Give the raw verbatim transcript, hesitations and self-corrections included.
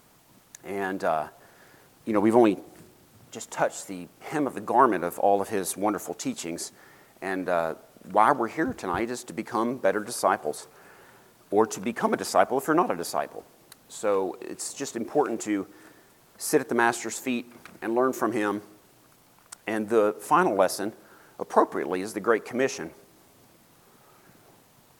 And, uh, you know, we've only just touched the hem of the garment of all of his wonderful teachings. And uh, why we're here tonight is to become better disciples, or to become a disciple if you're not a disciple. So it's just important to sit at the Master's feet and learn from him. And the final lesson, appropriately, is the Great Commission.